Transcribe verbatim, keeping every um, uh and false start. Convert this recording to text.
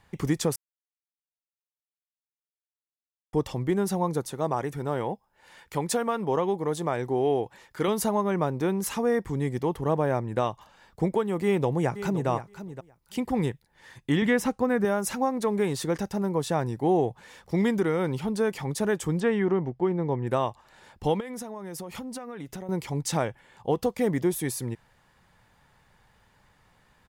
부딪혔. 뭐 덤비는 상황 자체가 말이 되나요? 경찰만 뭐라고 그러지 말고 그런 상황을 만든 사회 분위기도 돌아봐야 합니다. 공권력이 너무 약합니다. 너무 약합니다. 킹콩님, 일개 사건에 대한 상황 전개 인식을 탓하는 것이 아니고 국민들은 현재 경찰의 존재 이유를 묻고 있는 겁니다. 범행 상황에서 현장을 이탈하는 경찰 어떻게 믿을 수 있습니까?